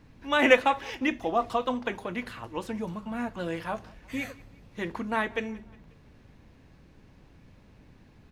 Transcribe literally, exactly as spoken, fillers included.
ไม่นะครับนี่ผมว่าเขาต้องเป็นคนที่ขาดรสนิยมมากๆเลยครับนี่เห็นคุณนายเป็น